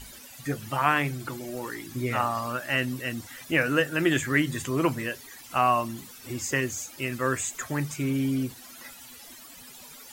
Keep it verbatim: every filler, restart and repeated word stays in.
divine glory. Yes. Uh, and, and, you know, let, let me just read just a little bit. Um, he says in verse twenty,